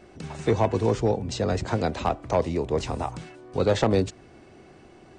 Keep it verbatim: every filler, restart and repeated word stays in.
废话不多说，我们先来看看它到底有多强大。我在上面